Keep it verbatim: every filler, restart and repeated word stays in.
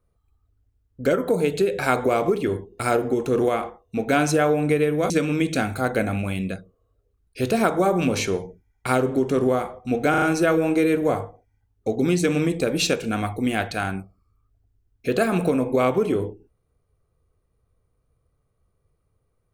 Garuka ohete aha gwa buryo aha ruguuto rwa Muganzya wongererwa mu mita nkaaga na mwenda. Heta aha gwa bumosho aha ruguuto rwa Muganzya wongererwa ogumize mu mita bishatu na makumi ataano. Heta aha mukono gwa buryo